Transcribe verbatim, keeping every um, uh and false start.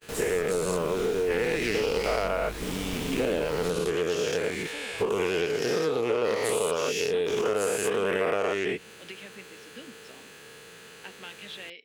Och det kanske inte är så dumt så. Att man kanske